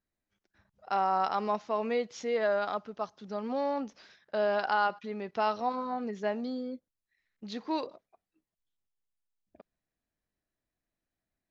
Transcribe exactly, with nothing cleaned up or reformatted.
À à m'informer, tu sais, heu, un peu partout dans le monde, heu, à appeler mes parents, mes amis. Du coup